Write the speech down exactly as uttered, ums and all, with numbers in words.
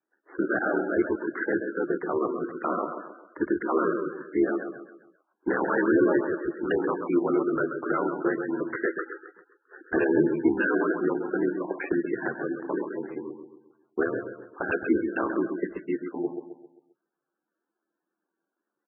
so that I was able to transfer the color of the star to the color of the sphere. Now I realize that this may not be one of the most groundbreaking of tricks, but at least you know one of the alternative options you have when polypainting. Well, I hope you found this useful.